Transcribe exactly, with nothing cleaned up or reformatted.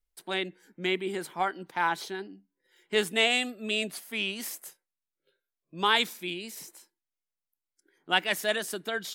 Explain maybe his heart and passion. His name means feast, my feast. Like I said, it's the third